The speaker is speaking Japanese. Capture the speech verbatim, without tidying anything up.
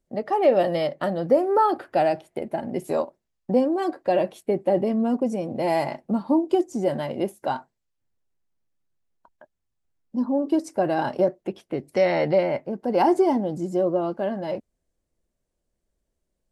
で、彼はね、あの、デンマークから来てたんですよ。デンマークから来てたデンマーク人で、まあ、本拠地じゃないですか。で、本拠地からやってきてて、で、やっぱりアジアの事情がわからない